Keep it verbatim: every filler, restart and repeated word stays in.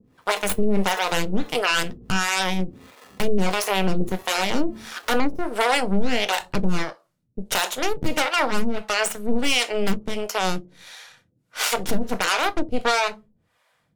with this new endeavor that I'm working on, I, I notice that I'm able to fail. I'm also really worried about judgment. I don't know why, like, there's really nothing to judge about it, but people